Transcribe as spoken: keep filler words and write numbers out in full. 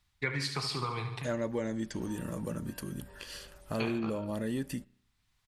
capisco È assolutamente. una buona abitudine, è una buona abitudine. Eh, Allora, io ti